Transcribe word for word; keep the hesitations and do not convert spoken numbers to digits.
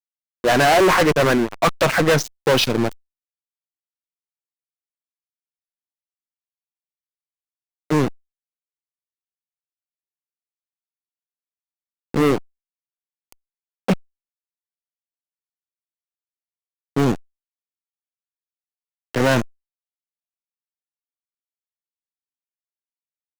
يعني اقل حاجه تمانية، اكتر حاجه ستاشر مثلا. امم امم امم تمام.